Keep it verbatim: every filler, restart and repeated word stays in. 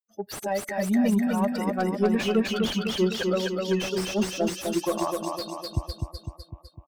Propstei Kaliningrad der Evangelischen Kirche Europäisches Russland zugeordnet.